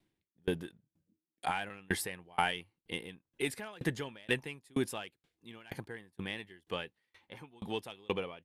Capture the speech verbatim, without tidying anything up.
the, the I don't understand why. And it's kind of like the Joe Madden thing too. It's like, you know, not comparing the two managers, but and we'll, we'll talk a little bit about